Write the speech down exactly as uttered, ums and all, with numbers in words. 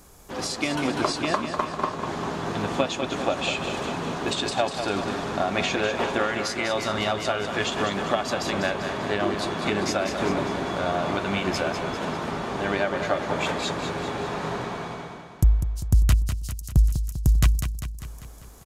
The skin with the skin and the flesh with the flesh. This just helps to uh, make sure that if there are any scales on the outside of the fish during the processing, that they don't get inside to uh, where the meat is at. There we have our trout portions.